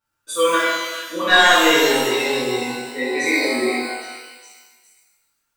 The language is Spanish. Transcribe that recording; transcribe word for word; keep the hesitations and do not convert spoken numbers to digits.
Una, una de, de, de, de, de, de